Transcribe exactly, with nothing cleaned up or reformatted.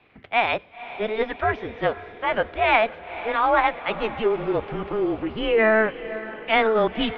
pet, then it is a person. So if I have a pet, then all I have, I did deal with a little poo-poo over here, and a little pee-pee